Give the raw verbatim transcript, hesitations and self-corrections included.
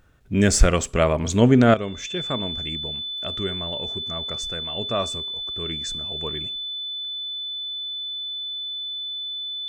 Dnes sa rozprávam s novinárom Štefanom Hríbom a tu je malá ochutnávka z téma otázok, o ktorých sme hovorili.